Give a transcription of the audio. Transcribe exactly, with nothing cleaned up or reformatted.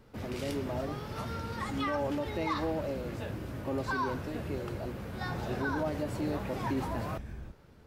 Familia de mi madre, no, no tengo eh, conocimiento de que alguno haya sido deportista.